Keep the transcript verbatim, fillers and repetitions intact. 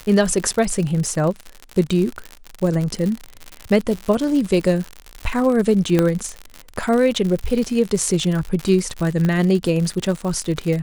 In thus expressing himself, the Duke, Wellington, meant that bodily vigour, power of endurance, courage and rapidity of decision are produced by the manly games which are fostered here.